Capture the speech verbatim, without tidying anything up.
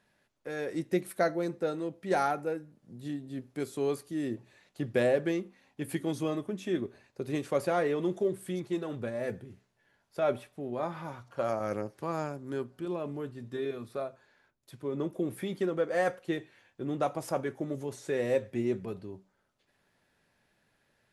é, e ter que ficar aguentando piada de, de pessoas que, que bebem e ficam zoando contigo. Então tem gente que fala assim, ah, eu não confio em quem não bebe. Sabe? Tipo, ah, cara, pá, meu, pelo amor de Deus, sabe? Tipo, eu não confio em quem não bebe. É, porque não dá pra saber como você é bêbado.